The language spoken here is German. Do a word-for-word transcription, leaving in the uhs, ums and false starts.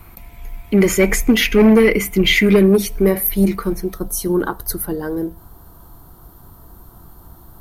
In der sechsten Stunde ist den Schülern nicht mehr viel Konzentration abzuverlangen.